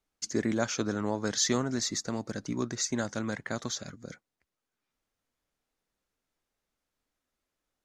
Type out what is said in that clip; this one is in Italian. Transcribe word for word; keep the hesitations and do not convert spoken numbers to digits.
Esiste il rilascio della nuova versione del sistema operativo destinata al mercato server.